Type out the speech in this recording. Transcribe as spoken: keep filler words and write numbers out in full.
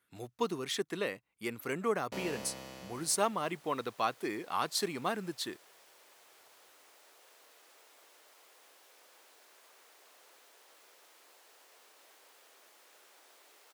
முப்பது வருஷத்துல என் ஃப்ரெண்டோட அப்பியரன்ஸ் முழுசா மாறிப்போனத பாத்து ஆச்சரியமா இருந்துச்சு.